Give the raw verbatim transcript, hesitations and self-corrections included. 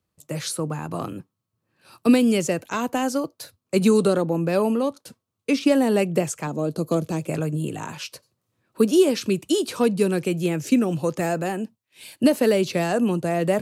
szobában. A mennyezet átázott, egy jó darabon beomlott, és jelenleg deszkával takarták el a nyílást. Hogy ilyesmit így hagyjanak egy ilyen finom hotelben? Ne felejts el, mondta Elder,